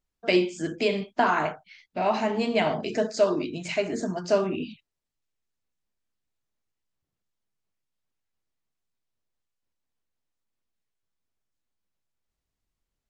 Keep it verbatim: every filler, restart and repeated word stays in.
杯子变大欸，然后他念了一个咒语，你猜是什么咒语？